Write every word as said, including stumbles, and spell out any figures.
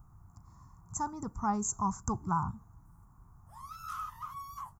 Tell me the price of dhokla.